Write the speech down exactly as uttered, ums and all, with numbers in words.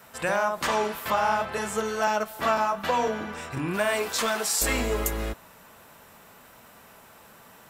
Down four five, there's a lot of five oh, and I ain't tryna see 'em.